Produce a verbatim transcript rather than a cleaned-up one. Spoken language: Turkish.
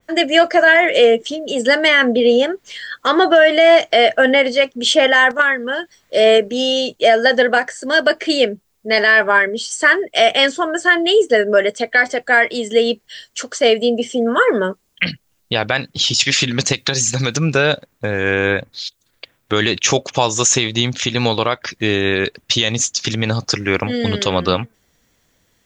Ben de bir o kadar e, film izlemeyen biriyim. Ama böyle e, önerecek bir şeyler var mı? E, bir e, Letterboxd'ıma bakayım neler varmış. Sen e, en son mesela ne izledin böyle tekrar tekrar izleyip çok sevdiğin bir film var mı? Ya ben hiçbir filmi tekrar izlemedim de e, böyle çok fazla sevdiğim film olarak e, Piyanist filmini hatırlıyorum, Hmm. unutamadığım.